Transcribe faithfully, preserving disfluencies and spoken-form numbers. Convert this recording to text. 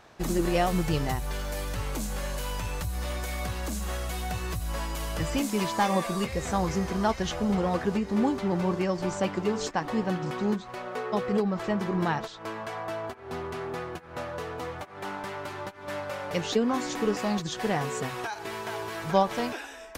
Gabriel Medina. A sentir estar uma publicação, os internautas comemoram. Acredito muito no amor deles e sei que Deus está cuidando de tudo, opinou uma fã de Brumar. Encheu nossos corações de esperança. Votem,